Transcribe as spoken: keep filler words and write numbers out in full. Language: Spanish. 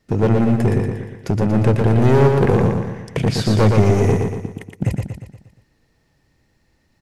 totalmente, totalmente aprendido, pero resulta que